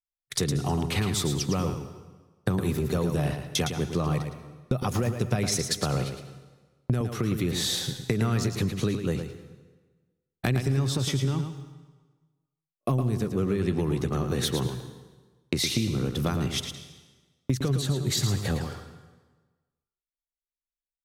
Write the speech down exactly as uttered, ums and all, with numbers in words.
On Council's Row. Don't even go there, Jack replied. Look, I've read the basics, Barry. No previous. Denies it completely. Anything else I should know? Only that we're really worried about this one. His humour had vanished. He's gone totally psycho.